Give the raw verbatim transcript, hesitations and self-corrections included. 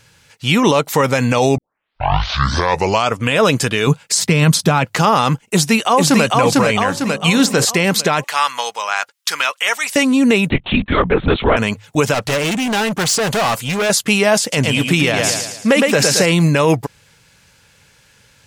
You look for the no... If you have a lot of mailing to do, Stamps dot com is the ultimate no-brainer. Use the Stamps dot com mobile app to mail everything you need to keep your business running with up to eighty-nine percent off U S P S and, and U P S. U P S. Make, Make the, the same no-brainer.